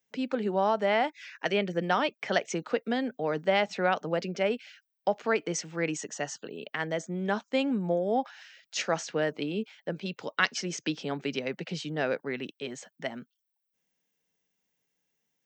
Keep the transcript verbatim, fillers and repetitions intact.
people who are there at the end of the night, collect the equipment, or are there throughout the wedding day, operate this really successfully. And there's nothing more trustworthy than people actually speaking on video, because you know it really is them.